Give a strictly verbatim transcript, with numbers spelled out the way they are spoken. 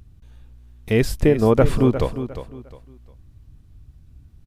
Este no da fruto.